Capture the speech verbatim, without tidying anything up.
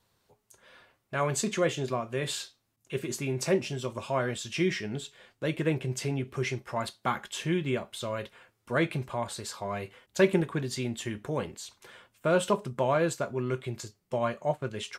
Now, in situations like this, if it's the intentions of the higher institutions, they could then continue pushing price back to the upside, breaking past this high, taking liquidity in two points. First off, the buyers that were looking to buy off of this